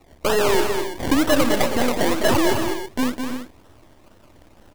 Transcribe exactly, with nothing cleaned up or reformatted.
cinco recomendaciones al examen.